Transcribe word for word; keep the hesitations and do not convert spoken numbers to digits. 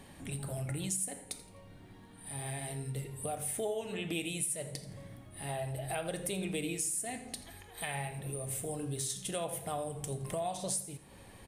click on reset, and your phone will be reset and everything will be reset, and your phone will be switched off now to process the